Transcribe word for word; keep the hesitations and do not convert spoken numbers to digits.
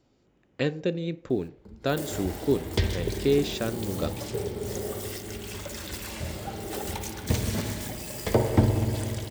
Anthony Poon, Tan Soo Khoon and K Shanmugam.